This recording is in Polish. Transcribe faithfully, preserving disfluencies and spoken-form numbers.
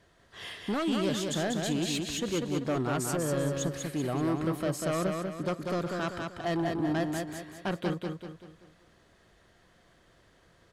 No i jeszcze dziś przybiegł do nas przed chwilą profesor doktor Hab N. Med Artur